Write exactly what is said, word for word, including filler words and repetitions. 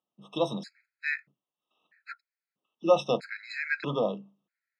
吹き出すんです。吹き出したらにじゅうメートルぐらい